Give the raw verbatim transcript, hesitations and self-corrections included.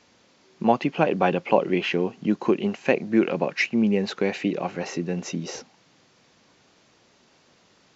multiplied by the plot ratio you could in fact build about three million square feet of residencies